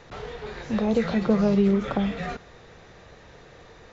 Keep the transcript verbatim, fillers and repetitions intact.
гарика говорилка